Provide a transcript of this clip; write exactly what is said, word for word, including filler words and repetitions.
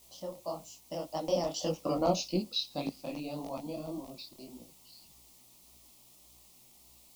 el seu cos, però també els seus pronòstics que li farien guanyar molts diners.